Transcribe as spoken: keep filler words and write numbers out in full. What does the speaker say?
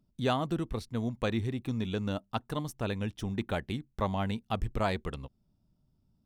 യാതൊരു പ്രശ്നവും പരിഹരിക്കുന്നില്ലെന്ന് അക്രമസ്ഥലങ്ങൾ ചൂണ്ടിക്കാട്ടി പ്രമാണി അഭിപ്രായപ്പെടുന്നു